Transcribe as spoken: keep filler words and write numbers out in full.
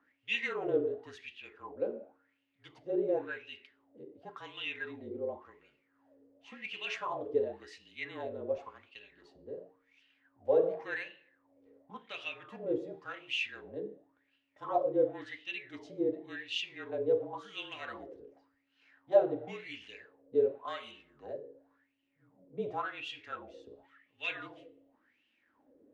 Егер оны тespitçi problem, gittikleri yerlerlik, kalma yerleriyle ilgili olan problem. Şimdiki Başbakanlık Genelgesi'nde, yeni yayınlanan Başbakanlık Genelgesi'nde valiliklerin mutlaka bütün mevsim tayin işçilerinin konaklayabilecekleri geçici yer, yerleşim yerlerinin yapılması zorunlu hale getirildi. Yani bir ilde, diyelim A ilinde bin tane mevsim tayin işçisi var. Valilik